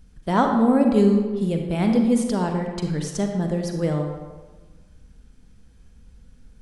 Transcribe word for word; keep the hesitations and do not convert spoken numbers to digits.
Without more ado, he abandoned his daughter to her stepmother's will.